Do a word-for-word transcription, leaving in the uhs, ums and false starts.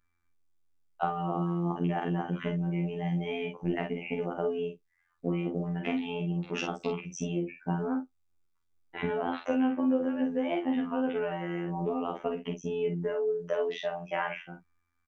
آه، لا، لأ، الخدمة جميلة هناك والأكل حلو أوي و والمكان هادي ما فيهوش أصوات كتير فاهمة؟ إحنا بقى اخترنا الفندق ده بالذات عشان خاطر موضوع الأطفال الكتير ده والدوشة وأنتِ عارفة.